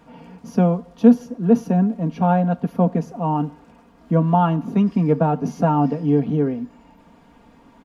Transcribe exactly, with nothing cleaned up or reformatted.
So just listen and try not to focus on your mind thinking about the sound that you're hearing.